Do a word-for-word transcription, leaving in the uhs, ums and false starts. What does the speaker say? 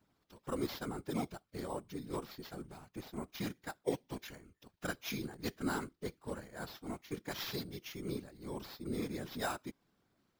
promessa mantenuta, e oggi gli orsi salvati sono circa ottocento. Tra Cina, Vietnam e Corea sono circa sedicimila gli orsi neri asiatici.